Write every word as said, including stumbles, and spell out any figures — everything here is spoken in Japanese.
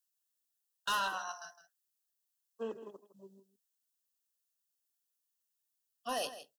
ああ、うんうんうん。はい。